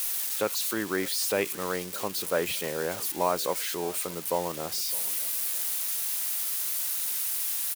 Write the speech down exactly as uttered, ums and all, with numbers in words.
Duxbury Reef State Marine Conservation Area lies offshore from the Bolinas.